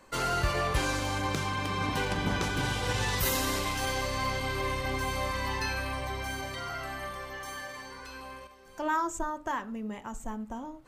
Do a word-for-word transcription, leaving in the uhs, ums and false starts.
Kalau sao tại mình mày ở Sam tao